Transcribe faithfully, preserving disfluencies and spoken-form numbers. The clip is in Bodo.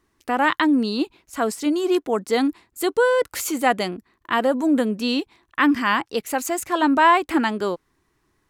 डाक्टारा आंनि सावस्रिनि रिपर्टजों जोबोद खुसि जादों आरो बुंदों दि आंहा एक्सारसाइज खालामबाय थानांगौ।